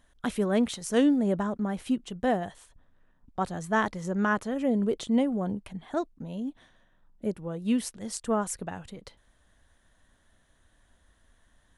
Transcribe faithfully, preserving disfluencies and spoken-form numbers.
I feel anxious only about my future birth, but as that is a matter in which no one can help me, it were useless to ask about it."